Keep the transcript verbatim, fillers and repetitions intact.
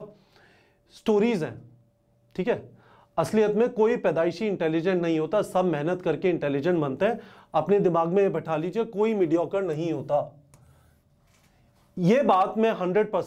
Stories हैं, ठीक है। असलियत में कोई पैदाइशी इंटेलिजेंट नहीं होता, सब मेहनत करके इंटेलिजेंट बनते हैं। अपने दिमाग में बैठा लीजिए, कोई मीडियोकर नहीं होता। ये बात मैं हंड्रेड परसेंट